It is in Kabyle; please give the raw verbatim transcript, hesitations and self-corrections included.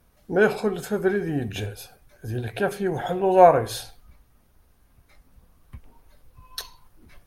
Ma iḥullet abrid yeǧǧa-t, di lkaf yewḥel uḍar-is.